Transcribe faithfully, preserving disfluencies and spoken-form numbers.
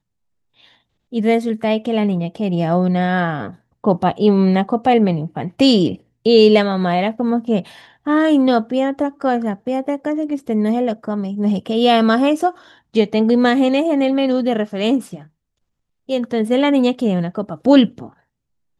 Y resulta de que la niña quería una copa y una copa del menú infantil. Y la mamá era como que, ay, no, pida otra cosa, pida otra cosa que usted no se lo come, no sé qué. Y además eso, yo tengo imágenes en el menú de referencia. Y entonces la niña quería una copa pulpo.